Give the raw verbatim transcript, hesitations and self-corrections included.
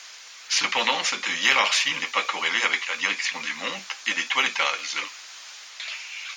Cependant, cette hiérarchie n'est pas corrélée avec la direction des montes et des toilettages.